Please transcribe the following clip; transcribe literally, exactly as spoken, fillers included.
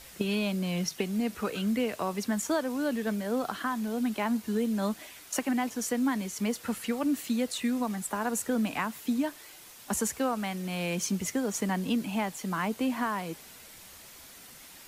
Det er en øh, spændende pointe, og hvis man sidder derude og lytter med og har noget, man gerne vil byde ind med, så kan man altid sende mig en sms på fjorten fireogtyve, hvor man starter besked med R fire, og så skriver man øh, sin besked og sender den ind her til mig. Det har et